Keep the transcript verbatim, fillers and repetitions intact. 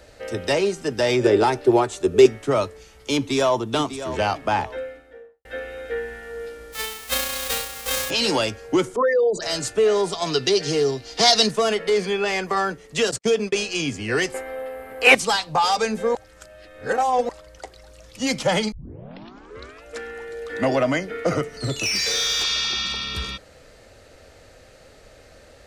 Today's the day they like to watch the big truck empty all the dumpsters out back. Anyway, with thrills and spills on the big hill, having fun at Disneyland, Vern, just couldn't be easier. It's it's like bobbing for it all. You can't. Know what I mean?